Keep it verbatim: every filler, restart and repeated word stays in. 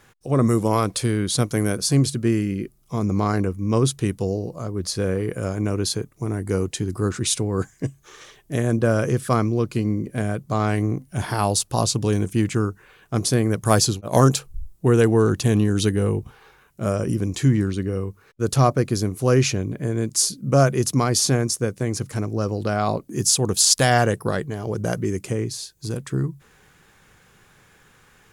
I want to move on to something that seems to be on the mind of most people, I would say. Uh, I notice it when I go to the grocery store. And uh, if I'm looking at buying a house possibly in the future, I'm seeing that prices aren't where they were ten years ago, uh, even two years ago. The topic is inflation, and it's but it's my sense that things have kind of leveled out. It's sort of static right now. Would that be the case? Is that true?